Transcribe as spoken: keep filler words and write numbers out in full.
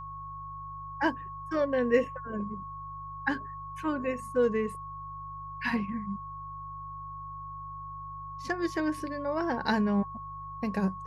あ、そうなんですそうなんです。あ、そうですそうです。はいはい。しゃぶしゃぶするのは、あの、なんか